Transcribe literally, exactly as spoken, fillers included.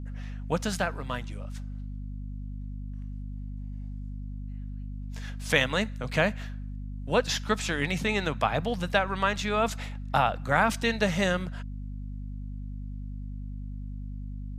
What does that remind you of? Family, okay. What scripture, anything in the Bible that that reminds you of? Uh, graft into him,